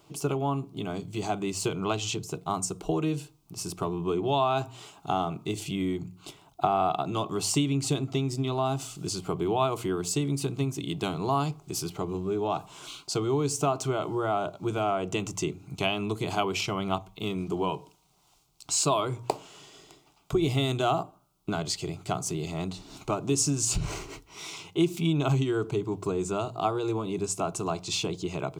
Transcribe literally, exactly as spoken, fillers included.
that I want. You know, if you have these certain relationships that aren't supportive, this is probably why. Um, if you are not receiving certain things in your life, this is probably why. Or if you're receiving certain things that you don't like, this is probably why. So we always start to our, with our identity, okay, and look at how we're showing up in the world. So put your hand up. No, just kidding. Can't see your hand. But this is, if you know you're a people pleaser, I really want you to start to like just shake your head up.